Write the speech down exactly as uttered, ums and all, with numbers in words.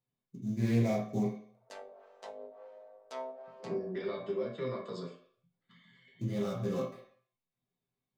بيلعب كورة. بيلعب دلوقتي ولا اعتزل؟ بيلعب دلوقتي.